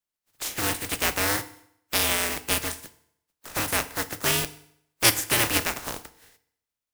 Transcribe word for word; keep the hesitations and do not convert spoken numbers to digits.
feel it together, and it just comes out perfectly. It's going to be about hope.